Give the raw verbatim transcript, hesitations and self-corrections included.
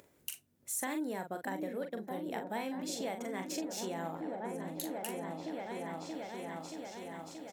Saniya baƙa da roɗin fari a bayan bishiya tana cin ciyawa.